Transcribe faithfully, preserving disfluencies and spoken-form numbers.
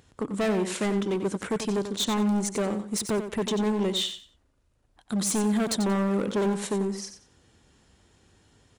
got very friendly with a pretty little Chinese girl who spoke pidgin English. I'm seeing her tomorrow at Ling Fu's.